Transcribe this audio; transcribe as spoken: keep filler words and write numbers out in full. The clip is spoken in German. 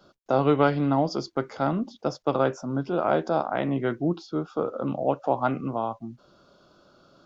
Darüber hinaus ist bekannt, dass bereits im Mittelalter einige Gutshöfe im Ort vorhanden waren.